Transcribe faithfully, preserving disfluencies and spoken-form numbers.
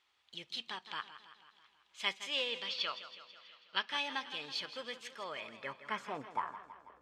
ゆきパパ撮影場所和歌山県植物公園緑化センター。